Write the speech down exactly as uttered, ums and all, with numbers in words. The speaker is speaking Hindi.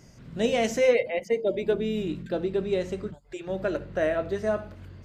नहीं, ऐसे ऐसे कभी कभी कभी कभी ऐसे कुछ टीमों का लगता है। अब जैसे आप